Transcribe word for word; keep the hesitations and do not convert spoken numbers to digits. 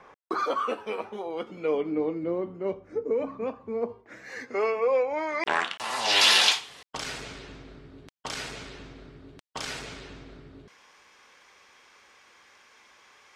Oh, no, no, no, no.